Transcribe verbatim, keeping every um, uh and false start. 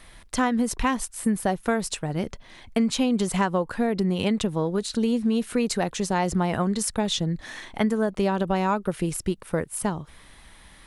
Time has passed since I first read it, and changes have occurred in the interval which leave me free to exercise my own discretion and to let the autobiography speak for itself.